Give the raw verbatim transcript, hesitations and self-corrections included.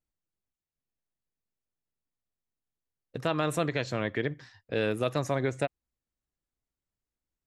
E tamam ben sana birkaç tane örnek vereyim. E, zaten sana göster